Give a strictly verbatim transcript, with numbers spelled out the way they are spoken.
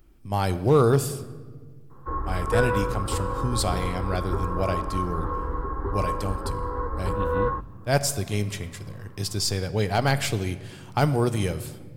my worth, my identity comes from whose I am rather than what I do or what I don't do, right? Mm-hmm. That's the game changer there, is to say that, wait, I'm actually, I'm worthy of